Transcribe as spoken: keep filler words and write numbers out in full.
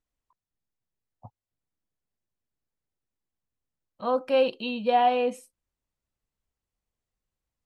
Ok, y ya es